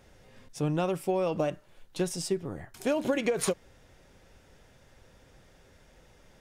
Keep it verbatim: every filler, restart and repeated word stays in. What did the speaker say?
So another foil, but just a super rare. Feeling pretty good so